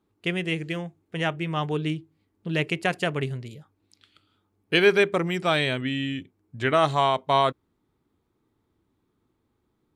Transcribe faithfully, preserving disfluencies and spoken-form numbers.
ਕਿਵੇਂ ਦੇਖਦੇ ਹੋ ਪੰਜਾਬੀ ਮਾਂ ਬੋਲੀ ਨੂੰ ਲੈ ਕੇ ਚਰਚਾ ਬੜੀ ਹੁੰਦੀ ਆ? ਇਹਦੇ 'ਤੇ ਪਰਮੀਤ ਆਏ ਆ ਵੀ ਜਿਹੜਾ ਆਹ ਆਪਾਂ